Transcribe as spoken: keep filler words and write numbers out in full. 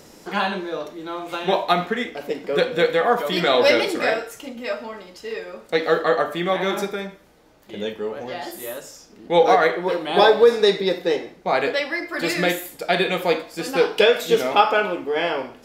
kind of milk, you know what I'm saying? Well, I'm pretty... I think goat th there, there are goat female women goats, right? Women goats can get horny, too. Like, are, are, are female yeah. goats a thing? Can they grow horns? Yes. Yes. Well, like, alright. Well, why wouldn't they be a thing? Well, I didn't, they reproduce. Just make, I didn't know if, like, just the... Goats just know. pop out of the ground.